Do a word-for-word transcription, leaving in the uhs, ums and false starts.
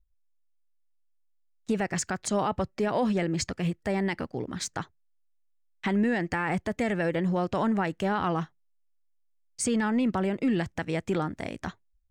Kivekäs katsoo Apottia ohjelmistokehittäjän näkökulmasta. Hän myöntää, että terveydenhuolto on vaikea ala. Siinä on niin paljon yllättäviä tilanteita.